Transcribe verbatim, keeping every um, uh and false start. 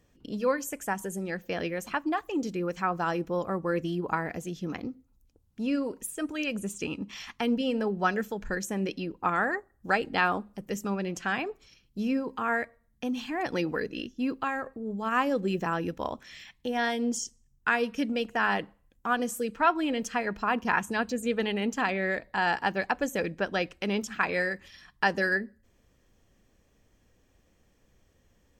Your successes and your failures have nothing to do with how valuable or worthy you are as a human. You simply existing and being the wonderful person that you are right now at this moment in time, you are inherently worthy. You are wildly valuable. And I could make that honestly probably an entire podcast, not just even an entire uh, other episode, but like an entire other